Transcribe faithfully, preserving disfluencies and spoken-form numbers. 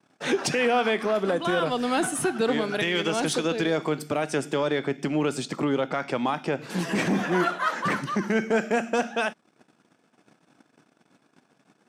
Čia jo veikla, blėt, yra. Nu mes susidirbam. Deividas kažkada turėjo konspiracijos teoriją, kad Timūras iš tikrųjų yra kakė makė.